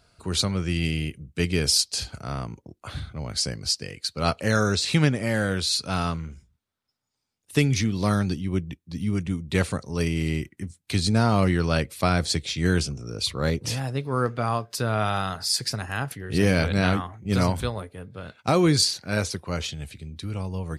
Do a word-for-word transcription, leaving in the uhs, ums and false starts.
were some of the biggest, um, I don't want to say mistakes, but uh, errors, human errors, um, things you learned that you would that you would do differently? Because now you're like five, six years into this, right? Yeah, I think we're about uh, six and a half years. Yeah, into it now, now you Doesn't know, feel like it, but I always ask the question: if you can do it all over,